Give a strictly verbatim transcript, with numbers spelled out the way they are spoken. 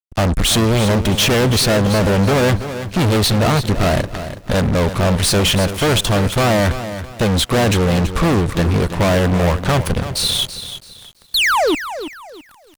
On perceiving an empty chair beside the mother and daughter, he hastened to occupy it, and though conversation at first hung fire, things gradually improved and he acquired more confidence.